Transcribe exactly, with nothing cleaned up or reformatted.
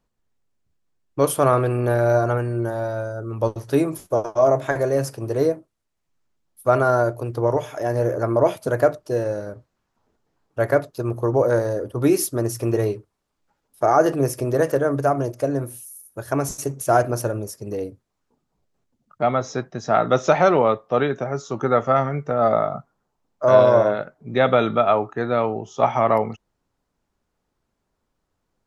بص انا من انا من من بلطيم، فاقرب حاجه ليا اسكندريه. فانا كنت بروح، يعني لما رحت ركبت ركبت ميكروبو اتوبيس من اسكندريه. فقعدت من اسكندريه تقريبا بتاع بنتكلم في خمس ست ساعات مثلا من اسكندريه. خمس ست ساعات بس حلوة الطريق، تحسه كده فاهم انت. اه. آه، جبل بقى وكده وصحراء ومش